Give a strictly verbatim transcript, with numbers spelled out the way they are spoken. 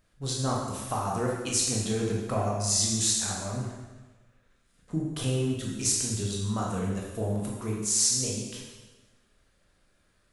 Was not the father of Iskander the god Zeus Ammon, who came to Iskander's mother in the form of a great snake?